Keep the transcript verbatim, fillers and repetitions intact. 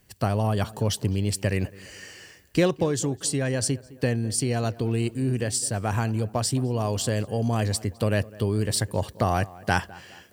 tai laajahkosti ministerin kelpoisuuksia, ja sitten siellä tuli yhdessä vähän jopa sivulauseen omaisesti todettu yhdessä kohtaa, että